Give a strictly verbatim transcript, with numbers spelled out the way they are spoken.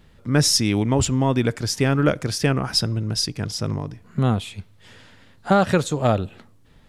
ميسي والموسم الماضي لكريستيانو، لا كريستيانو أحسن من ميسي كان السنة الماضية. ماشي. آخر سؤال،